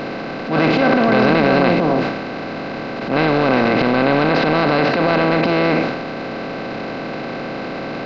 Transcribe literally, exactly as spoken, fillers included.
वो देखिए आपने हॉरिज़ॉन नहीं तो नहीं वो नहीं देखी मैंने मैंने सुना था इसके बारे में कि